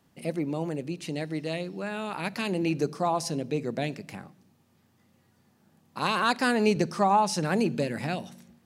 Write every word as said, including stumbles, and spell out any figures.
every moment of each and every day, well, I kind of need the cross and a bigger bank account. I, I kind of need the cross and I need better health.